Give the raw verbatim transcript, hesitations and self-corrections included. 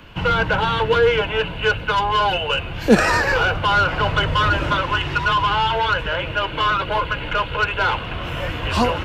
Side the highway and it's just a rolling. That fire's gonna be burning for at least another hour, and there ain't no fire department to come put it out. It's gonna